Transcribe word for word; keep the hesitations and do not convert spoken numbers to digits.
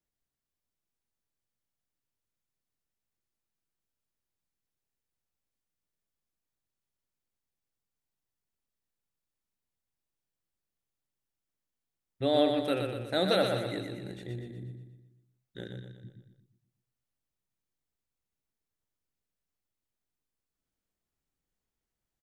Doğru, bu tarafta. Sen o tarafta mı gezdin? Şey, evet.